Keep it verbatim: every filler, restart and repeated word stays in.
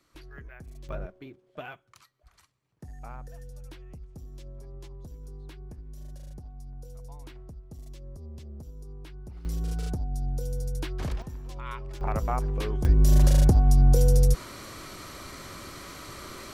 Right back. Bada beep bop. Bop. Bada bop boop.